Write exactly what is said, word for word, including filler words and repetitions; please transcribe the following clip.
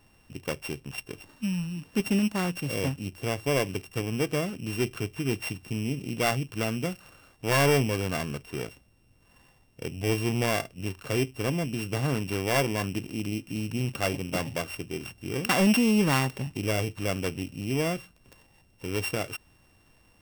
dikkat çekmiştir. Hmm, Bütünün parçası. Evet, İtiraflar adlı kitabında da bize kötü ve çirkinliğin ilahi planda var olmadığını anlatıyor. E, bozulma bir kayıptır ama biz daha önce var olan bir iyiliğin, iyiliğin kaybından bahsederiz diyor. Ha, önce iyi vardı. İlahi planda bir iyi var. Mesela